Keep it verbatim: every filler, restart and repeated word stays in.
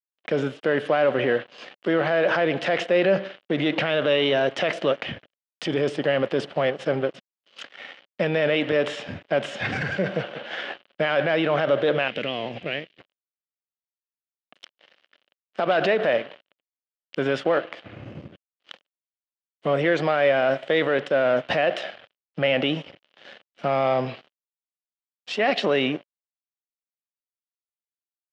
because it's very flat over here. If we were hiding text data, we'd get kind of a uh, text look to the histogram at this point, seven bits. And then eight bits, that's, now, now you don't have a bitmap at all, right? How about JPEG? Does this work? Well, here's my uh, favorite uh, pet, Mandy. Um, she actually